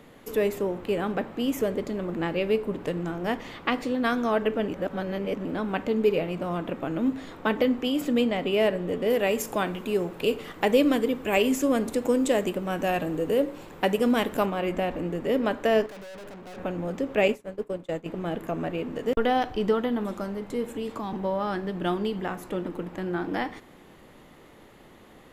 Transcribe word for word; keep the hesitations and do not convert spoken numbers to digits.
Wise okay தான், but piece வந்துட்டு நமக்கு நிறையவே கொடுத்துருந்தாங்க. ஆக்சுவலாக நாங்கள் ஆர்டர் பண்ணி தான் பண்ணேன்னு இருந்தீங்கன்னா மட்டன் பிரியாணி தான் ஆர்டர் பண்ணோம். மட்டன் பீஸுமே நிறையா இருந்தது, ரைஸ் குவான்டிட்டி ஓகே, அதே மாதிரி ப்ரைஸும் வந்துட்டு கொஞ்சம் அதிகமாக தான் இருந்தது, அதிகமாக இருக்க மாதிரி தான் இருந்தது. மற்ற கடையோட கம்பேர் பண்ணும்போது ப்ரைஸ் வந்து கொஞ்சம் அதிகமாக இருக்க மாதிரி இருந்தது. இதோட இதோட நமக்கு வந்துட்டு ஃப்ரீ காம்போவாக வந்து ப்ரௌனி பிளாஸ்ட் ஒன்று கொடுத்துருந்தாங்க.